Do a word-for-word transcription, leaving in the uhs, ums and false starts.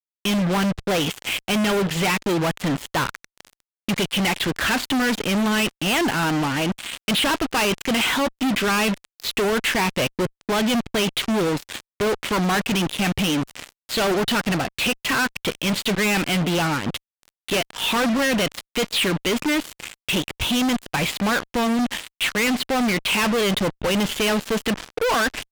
in one place and know exactly what's in stock. You can connect with customers inline and online, and Shopify is going to help you drive store traffic with plug-and-play tools built for marketing campaigns. So we're talking about TikTok to Instagram and beyond. Get hardware that fits your business, take payments by smartphone, transform your tablet into a point-of-sale system, or